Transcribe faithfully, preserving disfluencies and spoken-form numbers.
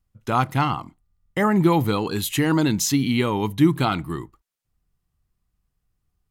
dot com. Aaron Govil is Chairman and C E O of Dukon Group.